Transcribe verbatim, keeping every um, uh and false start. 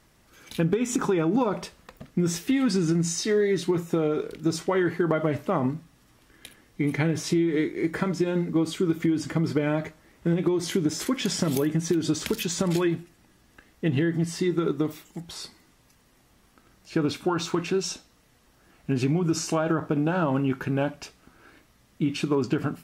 And basically I looked, and this fuse is in series with uh, this wire here by my thumb. You can kind of see it, it comes in, goes through the fuse, and comes back, and then it goes through the switch assembly. You can see there's a switch assembly in here. You can see the, the oops. See how there's four switches? And as you move the slider up and down, you connect each of those different